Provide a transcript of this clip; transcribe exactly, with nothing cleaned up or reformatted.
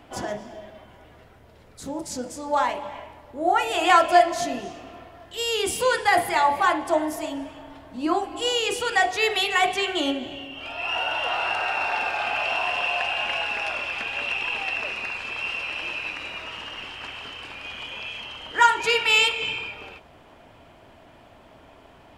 臣。除此之外，我也要争取义顺的小贩中心由义顺的居民来经营。让居民